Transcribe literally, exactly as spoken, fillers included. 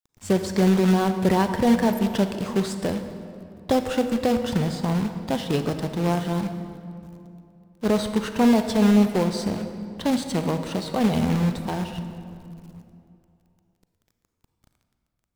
ze względu na brak rękawiczek i chusty. Dobrze widoczne są też jego tatuaże. Rozpuszczone ciemne włosy częściowo przesłaniają mu twarz.